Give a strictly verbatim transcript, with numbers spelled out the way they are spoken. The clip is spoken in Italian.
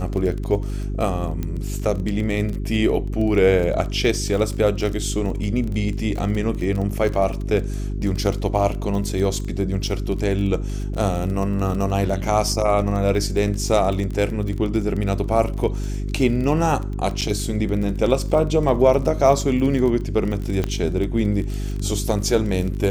Napoli, ecco, um, stabilimenti oppure accessi alla spiaggia che sono inibiti a meno che non fai parte di un certo parco, non sei ospite di un certo hotel, uh, non, non hai la casa, non hai la residenza all'interno di quel determinato parco che non ha accesso indipendente alla spiaggia, ma guarda caso è l'unico che ti permette di accedere. Quindi sostanzialmente